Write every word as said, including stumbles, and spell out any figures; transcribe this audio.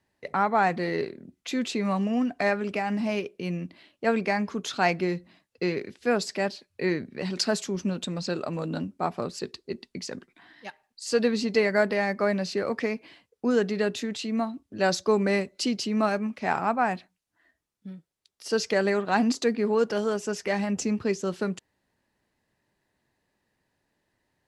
arbejde tyve timer om ugen, og jeg vil gerne have en, jeg vil gerne kunne trække øh, før skat øh, halvtreds tusind ud til mig selv om måneden, bare for at sætte et eksempel. Ja. Så det vil sige, det jeg gør, det er, at jeg går ind og siger, okay, ud af de der tyve timer, lad os gå med ti timer af dem, kan jeg arbejde. Mm. Så skal jeg lave et regnestykke i hovedet, der hedder, så skal jeg have en timepris, der hedder fem